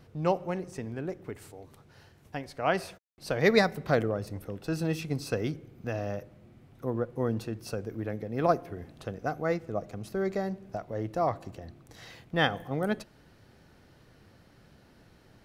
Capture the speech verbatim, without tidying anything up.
not when it's in the liquid form. Thanks, guys. So here we have the polarizing filters, and as you can see, they're or oriented so that we don't get any light through. Turn it that way, the light comes through again, that way dark again. Now, I'm going to